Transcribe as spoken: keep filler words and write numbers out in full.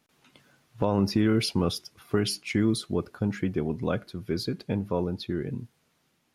Volunteers must first choose what country they would like to visit and volunteer in.